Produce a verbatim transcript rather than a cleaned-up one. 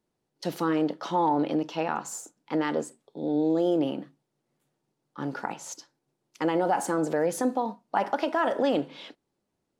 to find calm in the chaos, and that is leaning on Christ. And I know that sounds very simple, like, okay, got it, lean.